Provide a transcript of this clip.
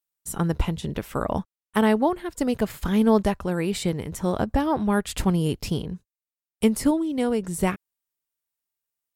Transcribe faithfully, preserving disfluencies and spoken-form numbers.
on the pension deferral, and I won't have to make a final declaration until about March twenty eighteen. Until we know exactly